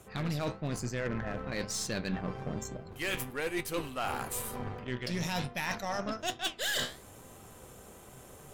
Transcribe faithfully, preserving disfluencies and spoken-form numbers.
How many health points does Aridon have? I have seven health points left. Get ready to laugh. You're Do you have back armor?